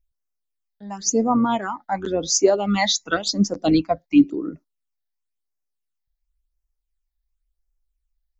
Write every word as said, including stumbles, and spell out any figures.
La seva mare exercia de mestra sense tenir cap títol.